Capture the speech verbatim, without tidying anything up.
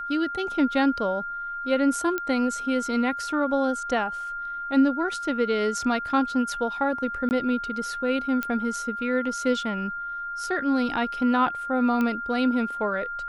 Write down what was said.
You would think him gentle, yet in some things he is inexorable as death, and the worst of it is, my conscience will hardly permit me to dissuade him from his severe decision. Certainly I cannot for a moment blame him for it.